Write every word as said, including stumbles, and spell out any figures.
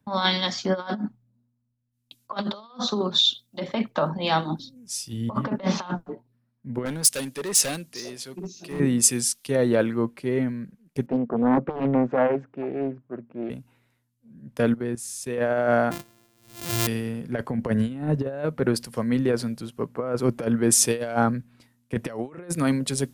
o en la ciudad, con todos sus defectos, digamos. ¿Vos qué Sí, pensás? bueno, está interesante eso que dices que hay algo que, mm, que te incomoda, pero no sabes qué es, porque tal vez sea eh, la compañía ya, pero es tu familia, son tus papás, o tal vez sea que te aburres, no hay muchas